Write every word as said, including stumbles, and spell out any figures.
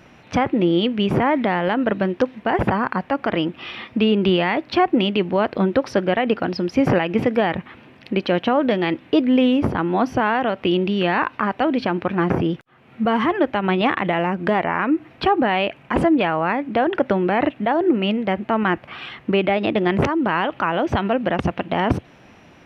Chutney bisa dalam berbentuk basah atau kering. Di India, chutney dibuat untuk segera dikonsumsi selagi segar. Dicocol dengan idli, samosa, roti India, atau dicampur nasi. Bahan utamanya adalah garam, cabai, asam jawa, daun ketumbar, daun mint, dan tomat. Bedanya dengan sambal, kalau sambal berasa pedas,